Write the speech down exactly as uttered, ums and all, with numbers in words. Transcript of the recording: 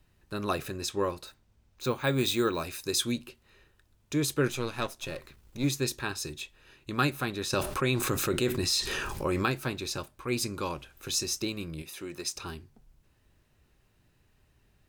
than life in this world. So how is your life this week? Do a spiritual health check. Use this passage. You might find yourself praying for forgiveness, or you might find yourself praising God for sustaining you through this time.